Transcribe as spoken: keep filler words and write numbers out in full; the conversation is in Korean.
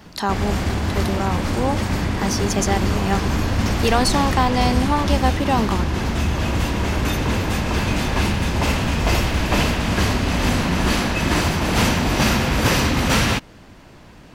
자고 되돌아오고 다시 제자리예요. 이런 순간은 환기가 필요한 것 같아요.